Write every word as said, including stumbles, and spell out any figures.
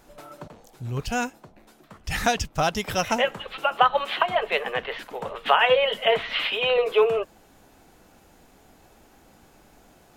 Luther? Der alte Partykracher? Äh, warum feiern wir in einer Disco? Weil es vielen jungen